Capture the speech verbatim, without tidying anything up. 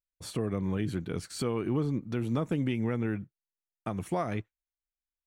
stored on Laserdisc. So it wasn't, there's nothing being rendered on the fly.